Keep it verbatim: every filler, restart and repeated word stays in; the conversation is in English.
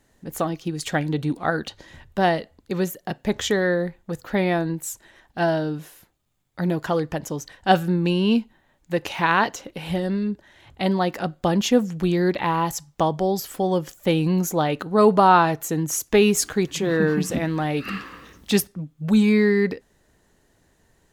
It's not like he was trying to do art, but it was a picture with crayons of, or no, colored pencils, of me, the cat, him, and like a bunch of weird ass bubbles full of things like robots and space creatures and like just weird.